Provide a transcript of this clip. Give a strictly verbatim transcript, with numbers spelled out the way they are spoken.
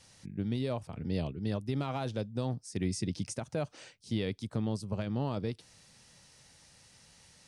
le meilleur, enfin le meilleur, le meilleur démarrage là-dedans, c'est le, c'est les Kickstarter qui, euh, qui commencent vraiment avec